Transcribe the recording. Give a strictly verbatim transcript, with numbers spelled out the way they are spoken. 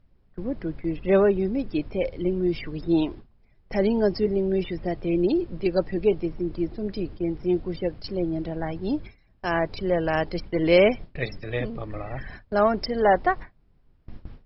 Tuwa tuju rewa yumi ki te lingwi shu yin. Tari nga zu lingwi shu sa teni, diga pyoge desin ki sumti kenzin kushak chile nyanda la yin, chile la tashdele. Tashdele pamla. Lawan chile la ta